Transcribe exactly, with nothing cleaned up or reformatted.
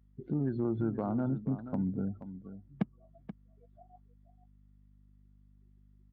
Du, wieso Silvana nicht mitkommen will.